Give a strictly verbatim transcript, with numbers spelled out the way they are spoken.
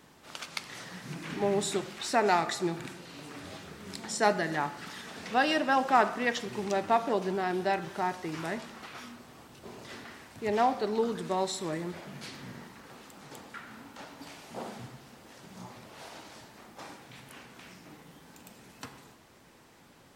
mūsu sanāksmju sadaļā. Vai ir vēl kādi priekšlikumi vai papildinājumi darba kārtībai? Ja nav, tad lūdzu balsojam.